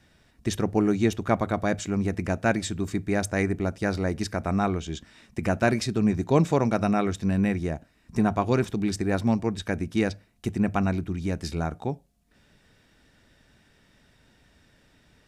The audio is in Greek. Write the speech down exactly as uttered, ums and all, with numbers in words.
τις τροπολογίες του ΚΚΕ για την κατάργηση του ΦΠΑ στα είδη πλατιάς λαϊκής κατανάλωσης, την κατάργηση των ειδικών φόρων κατανάλωσης στην ενέργεια, την απαγόρευση των πληστηριασμών πρώτης κατοικίας και την επαναλειτουργία της ΛΑΡΚΟ.